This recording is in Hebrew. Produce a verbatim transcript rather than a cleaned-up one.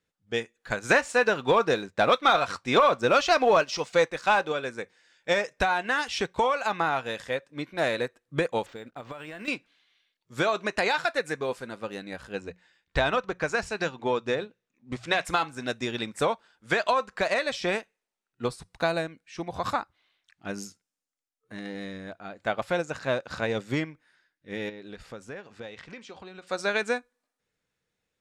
בכזה סדר גודל, טענות מערכתיות, זה לא שאמרו על שופט אחד או על איזה, טענה שכל המערכת מתנהלת באופן עברייני, ועוד מטייחת את זה באופן עברייני אחרי זה. טענות בכזה סדר גודל, בפני עצמם זה נדיר למצוא, ועוד כאלה שלא סופקה להם שום הוכחה. אז אה, את הערפל הזה חי, חייבים אה, לפזר, והיחידים שיכולים לפזר את זה,